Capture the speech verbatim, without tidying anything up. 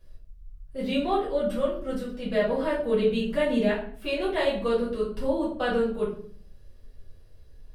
remote ও drone প্রযুক্তি ব্যবহার করে বিজ্ঞানীরা ফেনোটাইপগত তথ্যও উৎপাদন করতে